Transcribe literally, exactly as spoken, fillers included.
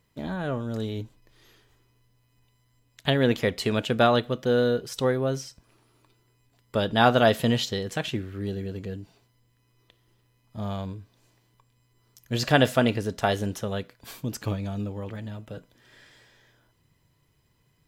yeah, I don't really, I didn't really care too much about like what the story was. But now that I finished it, it's actually really, really good. Um, which is kind of funny because it ties into like what's going on in the world right now. But